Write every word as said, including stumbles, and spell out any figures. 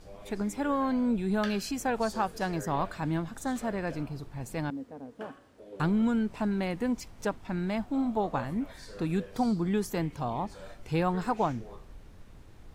최근 새로운 유형의 시설과 사업장에서 감염 확산 사례가 지금 계속 발생함에 따라서 방문 판매 등 직접 판매, 홍보관, 또 유통 물류센터, 대형 학원,